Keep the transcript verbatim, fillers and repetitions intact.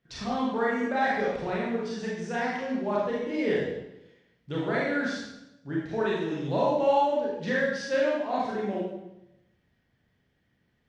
Tom Brady backup plan, which is exactly what they did. The Raiders reportedly lowballed Jarrett Stidham, offered him a